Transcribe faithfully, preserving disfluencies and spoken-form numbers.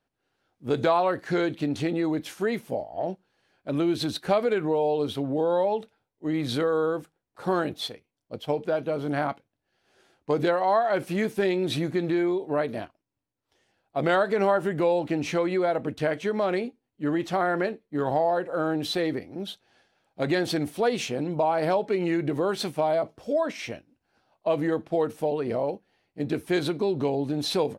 the dollar could continue its free fall and lose its coveted role as the world reserve currency. Let's hope that doesn't happen. But there are a few things you can do right now. American Hartford Gold can show you how to protect your money, your retirement, your hard-earned savings against inflation by helping you diversify a portion of your portfolio into physical gold and silver.